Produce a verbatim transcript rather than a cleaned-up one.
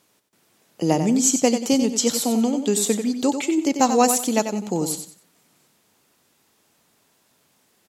La municipalité ne tire son nom de celui d'aucune des paroisses qui la composent.